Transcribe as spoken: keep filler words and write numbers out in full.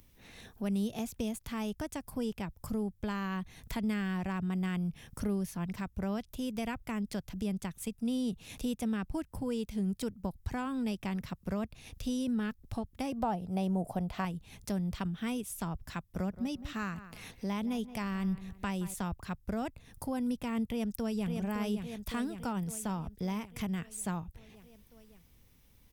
วันนี้ เอส บี เอส ไทยก็จะคุยกับครูปลาธนารามนันท์ครูสอนขับรถที่ได้รับการจดทะเบียนจากซิดนีย์ที่จะมาพูดคุยถึงจุดบกพร่องในการขับรถที่มักพบได้บ่อยในหมู่คนไทยจนทำให้สอบขับรถไม่ผ่านและในการไปสอบขับรถควรมีการเตรียมตัวอย่างไรทั้งก่อนสอบและขณะสอบ